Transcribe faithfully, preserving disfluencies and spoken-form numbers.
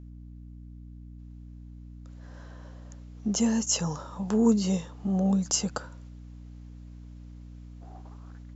дятел вуди мультик